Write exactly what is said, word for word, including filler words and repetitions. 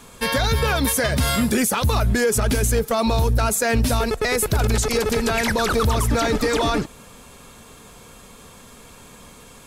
Tell them say, this a bad base a Jesse from outer Senton. Established eighty-nine but it was ninety-one.